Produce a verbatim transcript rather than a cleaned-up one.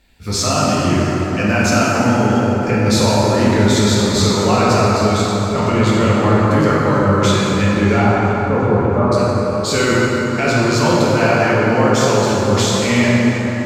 If assigned to you, and that's not normal in the software ecosystem, so a lot of times those companies are going to work through their partners and, and do that before it doesn't. So as a result of that, they have a large sales force, and